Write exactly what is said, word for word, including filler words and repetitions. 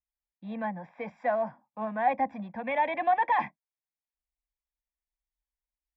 今の拙者をお前たちに止められるものか。